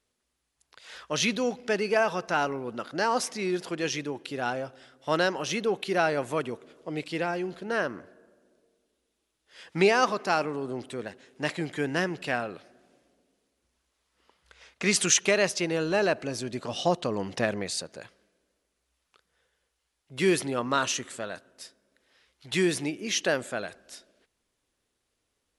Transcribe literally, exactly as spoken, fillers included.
A zsidók pedig elhatárolódnak. Ne azt írd, hogy a zsidók királya, hanem a zsidók királya vagyok, a mi királyunk nem. Mi elhatárolódunk tőle, nekünk ő nem kell. Krisztus keresztjénél lelepleződik a hatalom természete. Győzni a másik felett. Győzni Isten felett.